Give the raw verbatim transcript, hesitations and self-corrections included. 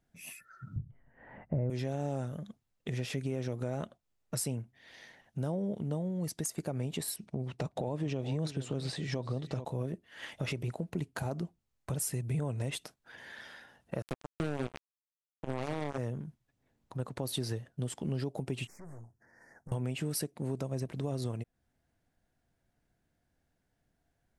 É, eu já, eu já cheguei a jogar, assim, não, não especificamente o Tarkov, eu já vi umas pessoas assim, jogando Tarkov. Eu achei bem complicado, para ser bem honesto. É, não é, como é que eu posso dizer? No, no jogo competitivo, normalmente você, vou dar um exemplo do Warzone.